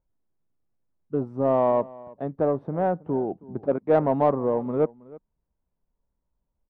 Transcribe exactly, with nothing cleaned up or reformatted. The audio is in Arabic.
بالظبط، انت لو سمعته بترجمة مرة ومن غير